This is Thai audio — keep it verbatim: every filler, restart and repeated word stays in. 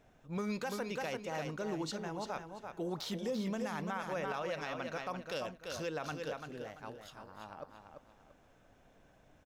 มึงก็สนิทไก่ใจมึงก็รู้ใช่ไหมว่าแบบกูคิดเรื่องนี้มานานมากเว้ยแล้วยังไงมันก็ต้องเกิดขึ้นแล้วมันเกิดขึ้นแล้วครับ